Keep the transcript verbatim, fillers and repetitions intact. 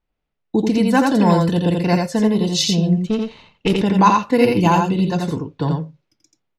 Utilizzato inoltre per creazione di recinti e per battere gli alberi da frutto.